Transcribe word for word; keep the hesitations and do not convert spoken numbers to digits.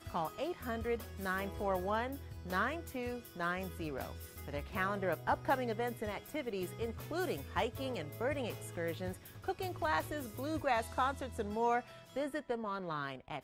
Call eight hundred, nine four one, nine two nine zero for their calendar of upcoming events and activities, including hiking and birding excursions, cooking classes, bluegrass concerts, and more. Visit them online at